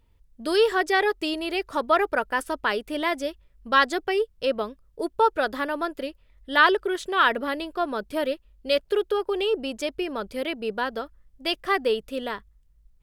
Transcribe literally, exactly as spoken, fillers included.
ଦୁଇହଜାର ତିନିରେ ଖବର ପ୍ରକାଶ ପାଇଥିଲା ଯେ ବାଜପେୟୀ ଏବଂ ଉପ-ପ୍ରଧାନମନ୍ତ୍ରୀ ଲାଲକୃଷ୍ଣ ଆଡଭାନୀଙ୍କ ମଧ୍ୟରେ ନେତୃତ୍ୱକୁ ନେଇ ବିଜେପି ମଧ୍ୟରେ ବିବାଦ ଦେଖାଦେଇଥିଲା ।